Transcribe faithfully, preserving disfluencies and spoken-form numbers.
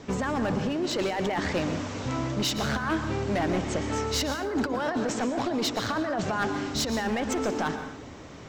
מיזם המדהים של יד לאחים. משפחה מאמצת. שירן מתגוררת בסמוך למשפחה מלווה שמאמצת אותה.